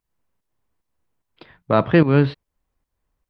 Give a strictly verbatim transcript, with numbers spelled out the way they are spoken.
Bah après, ouais,